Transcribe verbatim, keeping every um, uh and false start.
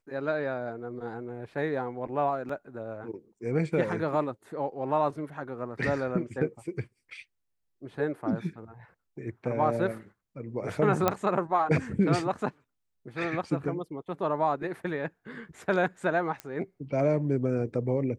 يا لا يا انا ما انا شيء يعني والله لا ده يا في باشا. حاجه غلط في والله العظيم في حاجه غلط لا لا لا مش هينفع مش هينفع يا اسطى لا. انت أربعة صفر. أربعة مش انا اللي خمسة. اخسر اربعه. مش انا اللي اخسر. مش انا اللي مش اخسر انت. خمس ماتشات ورا بعض اقفل يا سلام سلام يا حسين. تعالى يا عم، ما- طب هقول لك،